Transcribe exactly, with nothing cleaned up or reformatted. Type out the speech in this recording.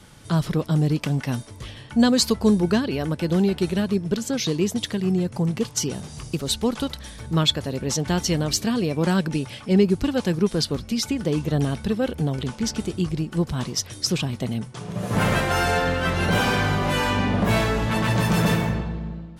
Afroamerikanka. Наместо кон Бугарија, Македонија ќе гради брза железничка линија кон Грција. И во спортот, машката репрезентација на Австралија во рагби е меѓу првата група спортисти да игра надпревар на Олимписките игри во Париз. Слушајте не.